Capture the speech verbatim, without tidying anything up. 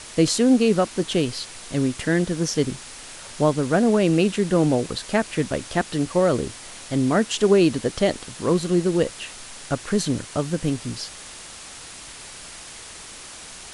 They soon gave up the chase and returned to the city, while the runaway major domo was captured by Captain Coralie and marched away to the tent of Rosalie the Witch, a prisoner of the Pinkies.